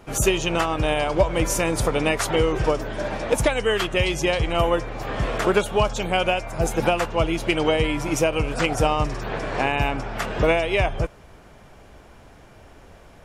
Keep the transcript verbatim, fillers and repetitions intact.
Decision on uh, what makes sense for the next move, but it's kind of early days yet. You know, we're we're just watching how that has developed while he's been away. He's, he's had other things on, um, but uh, yeah.